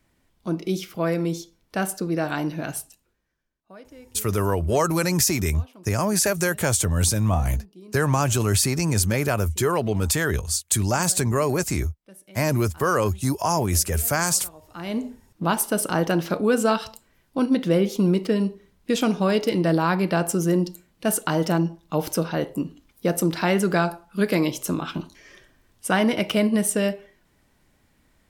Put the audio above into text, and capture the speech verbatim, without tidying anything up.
Und ich freue mich, dass du wieder reinhörst. For their award-winning seating, they always have their customers in mind. Their modular seating is made out of durable materials to last and grow with you. And with Burrow, you always get fast. Ein, was das Altern verursacht und mit welchen Mitteln wir schon heute in der Lage dazu sind, das Altern aufzuhalten. Ja, zum Teil sogar rückgängig zu machen. Seine Erkenntnisse